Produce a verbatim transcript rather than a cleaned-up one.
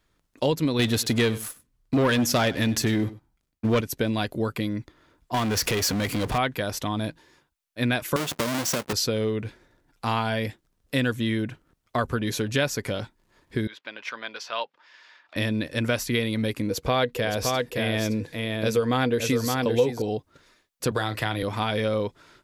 ultimately just to give more insight into what it's been like working on this case and making a podcast on it. In that first bonus episode, I interviewed our producer, Jessica, who's been a tremendous help in investigating and making this podcast. This podcast. And, and as a reminder, as she's a, reminder, a local she's... to Brown County, Ohio.